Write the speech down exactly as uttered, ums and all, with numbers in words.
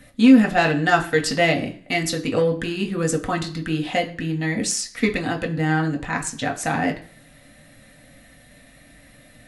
"You have had enough for today," answered the old bee who was appointed to be head bee nurse, creeping up and down in the passage outside.